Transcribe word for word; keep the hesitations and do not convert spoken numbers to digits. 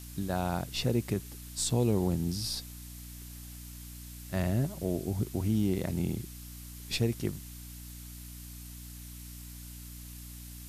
لشركة SolarWinds آه وهي يعني شركة